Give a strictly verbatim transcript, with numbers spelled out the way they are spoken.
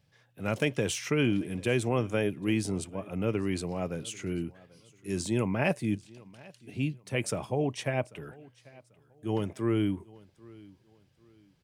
And I think that's true. And Jay's one of the th- reasons, why, another reason why that's true is, you know, Matthew, he takes a whole chapter going through